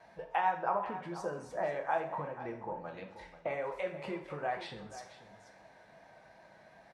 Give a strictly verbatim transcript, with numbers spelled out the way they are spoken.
Um, our producers, I khona kule ngoma le, M K Productions.